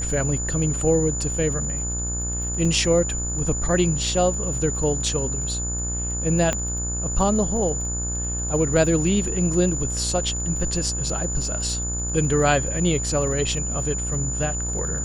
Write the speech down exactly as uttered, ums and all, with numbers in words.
family coming forward to favor me. In short, with a parting shove of their cold shoulders, and that, upon the whole, I would rather leave England with such impetus as I possess than derive any acceleration of it from that quarter.